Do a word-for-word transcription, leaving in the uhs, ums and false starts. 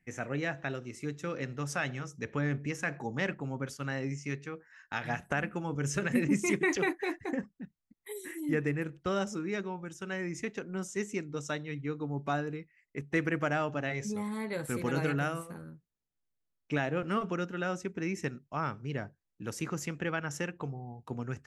desarrolla hasta los dieciocho en dos años, después empieza a comer como persona de dieciocho, a gastar como persona de dieciocho y a tener toda su vida como persona de dieciocho. No sé si en dos años yo como padre esté preparado para eso. Claro, Pero sí, no por lo otro había lado, pensado. claro, no, por otro lado siempre dicen, ah, mira, los hijos siempre van a ser como, como nuestros